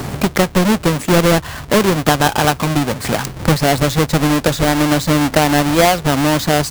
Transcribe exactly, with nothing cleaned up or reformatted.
penitenciaria orientada a la convivencia. Pues a las dos y ocho minutos hora menos en Canarias, vamos a